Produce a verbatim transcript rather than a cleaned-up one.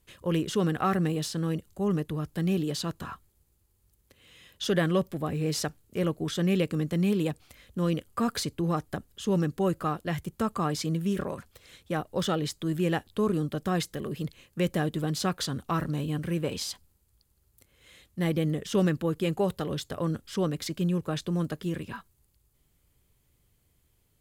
oli Suomen armeijassa noin kolmetuhattaneljäsataa. Sodan loppuvaiheessa elokuussa neljäkymmentäneljä noin kaksituhatta Suomen poikaa lähti takaisin Viroon ja osallistui vielä torjuntataisteluihin vetäytyvän Saksan armeijan riveissä. Näiden Suomen poikien kohtaloista on suomeksikin julkaistu monta kirjaa.